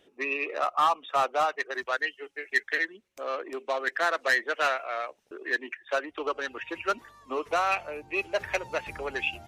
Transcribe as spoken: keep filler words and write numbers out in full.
د عام ساده د غریبانه ژوند کې کوي یو باوقاره بایزه یعنی اقتصادي توګه به مشکل ژوند نو دا د لږ خلک داسې کولای شي